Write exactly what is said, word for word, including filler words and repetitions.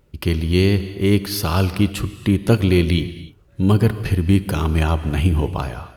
کے لیے ایک سال کی چھٹی تک لے لی مگر پھر بھی کامیاب نہیں ہو پایا۔